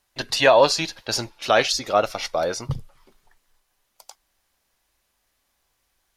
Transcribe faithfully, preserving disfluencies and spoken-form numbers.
das Tier aussieht, dessen Fleisch Sie gerade verspeisen?